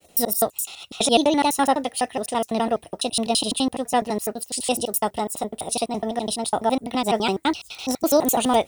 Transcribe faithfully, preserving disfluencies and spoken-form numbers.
Jeżeli natomiast fabrycz przekroczył ten rok osiemdziesiąt pięć procent, sto trzydzieści procent średniego miesięcznego wynagrodzenia z rozmowy